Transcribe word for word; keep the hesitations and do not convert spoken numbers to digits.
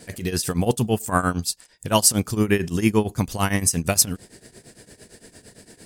executives from multiple firms. It also included legal, compliance, investment